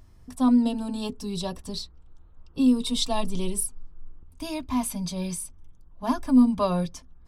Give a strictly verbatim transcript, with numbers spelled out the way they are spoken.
Tam memnuniyet duyacaktır. İyi uçuşlar dileriz. Dear passengers, welcome on board.